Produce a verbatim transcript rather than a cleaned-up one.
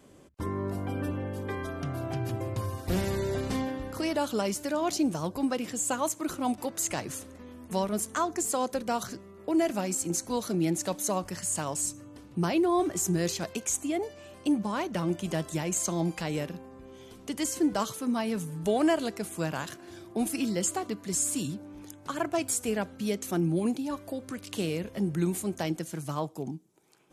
Goeiedag luisteraars en welkom by die geselsprogram Kopskuif, waar ons elke Saterdag onderwys en skoolgemeenskapsake gesels. My naam is Mirsha Eksteen en baie dankie dat jy saam kuier. Dit is vandag vir my 'n wonderlike voorreg om vir Elista Du Plessis, arbeidsterapeut van Mondia Corporate Care in Bloemfontein te verwelkom.